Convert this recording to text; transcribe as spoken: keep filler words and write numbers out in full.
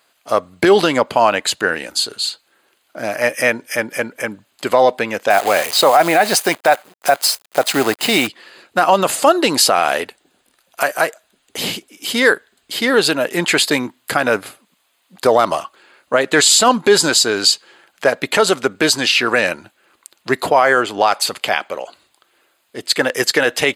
uh, building upon experiences uh, and, and, and, and developing it that way. So, I mean, I just think that that's, that's really key. Now, on the funding side, I, I here, here is an interesting kind of dilemma, right? There's some businesses that, because of the business you're in, requires lots of capital. It's gonna it's gonna take